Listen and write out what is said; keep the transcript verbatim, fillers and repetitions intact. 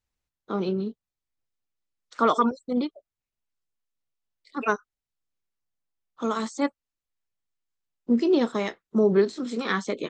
tahun ini. Kalau kamu sendiri apa? Kalau aset mungkin ya kayak mobil itu maksudnya aset ya.